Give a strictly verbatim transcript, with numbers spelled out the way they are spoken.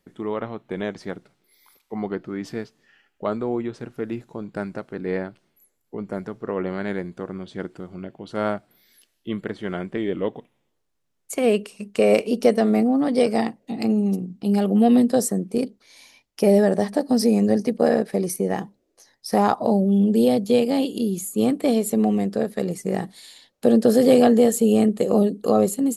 tú logras obtener, ¿cierto? Como que tú dices, ¿cuándo voy yo a ser feliz con tanta pelea, con tanto problema en el entorno, ¿cierto? Es una cosa impresionante y de loco. Sí, que, que- y que también uno llega en, en algún momento a sentir que de verdad está consiguiendo el tipo de felicidad. O sea, o un día llega y, y sientes ese momento de felicidad, pero entonces llega al día siguiente, o, o a veces ni